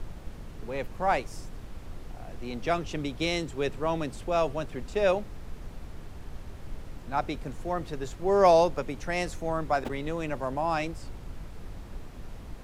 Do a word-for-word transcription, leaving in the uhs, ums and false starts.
the way of Christ. Uh, the injunction begins with Romans twelve, one through two. Not be conformed to this world, but be transformed by the renewing of our minds.